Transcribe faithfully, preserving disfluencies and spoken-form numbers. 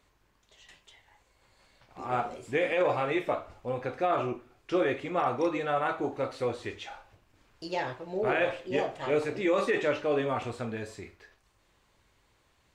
A, de, evo Hanifa, ono kad kažu čovjek ima godina onako kako se osjeća. Ja, moraš, ja tako. Jel se ti osjećaš kao da imaš osamdeset?